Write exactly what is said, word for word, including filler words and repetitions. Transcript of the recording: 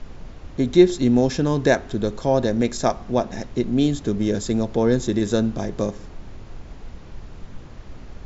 It gives emotional depth to the core that makes up what it means to be a Singaporean citizen by birth.